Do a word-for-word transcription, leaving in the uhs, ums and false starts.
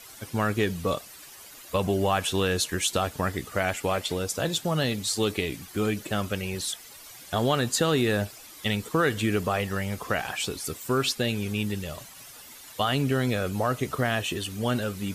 stock market bu bubble watch list or stock market crash watch list. I just want to just look at good companies. I want to tell you and encourage you to buy during a crash. That's the first thing you need to know. Buying during a market crash is one of the